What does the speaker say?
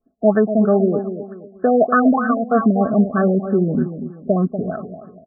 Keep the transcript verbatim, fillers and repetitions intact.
every single week. So on behalf of my entire team, thank you.